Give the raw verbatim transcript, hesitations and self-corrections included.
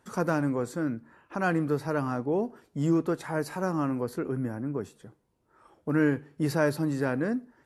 하다는 것은 하나님도 사랑하고 이웃도 잘 사랑하는 것을 의미하는 것이죠. 오늘 이사야 선지자는